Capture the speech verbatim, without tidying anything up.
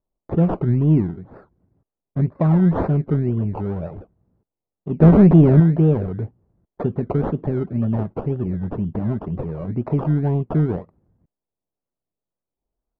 Just move, and find something you enjoy. It doesn't do any good to participate in an activity that you don't enjoy because you won't do it.